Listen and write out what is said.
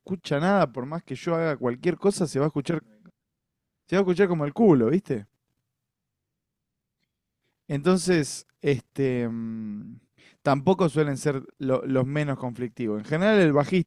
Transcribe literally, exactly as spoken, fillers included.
escucha nada, por más que yo haga cualquier cosa, se va a escuchar, se va a escuchar como el culo, ¿viste? Entonces, este, mm, tampoco suelen ser lo- los menos conflictivos. En general, el bajista